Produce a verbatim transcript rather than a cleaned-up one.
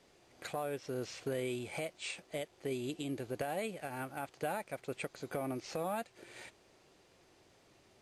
closes the hatch at the end of the day, um, after dark, after the chooks have gone inside.